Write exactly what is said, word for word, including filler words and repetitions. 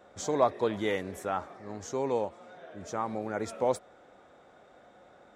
Solo accoglienza, non solo diciamo una risposta